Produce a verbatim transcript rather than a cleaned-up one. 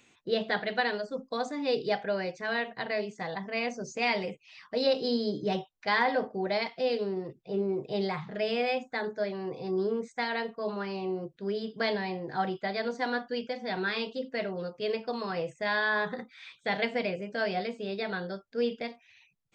y está preparando sus cosas y, y aprovecha a, ver- a revisar las redes sociales. Oye, y, y hay cada locura en, en, en las redes, tanto en, en Instagram como en Twitter. Bueno, en, ahorita ya no se llama Twitter, se llama X, pero uno tiene como esa, esa referencia y todavía le sigue llamando Twitter.